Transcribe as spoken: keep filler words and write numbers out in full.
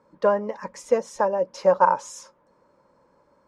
donne accès à la terrasse.